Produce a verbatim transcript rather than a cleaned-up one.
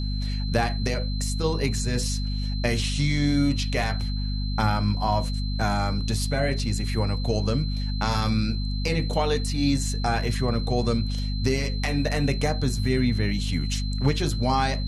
that there still exists a huge gap um, of um, disparities, if you want to call them, um, inequalities, uh, if you want to call them, there, and and the gap is very, very huge, which is why